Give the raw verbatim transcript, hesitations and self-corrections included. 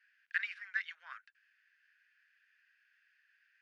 Anything that you want.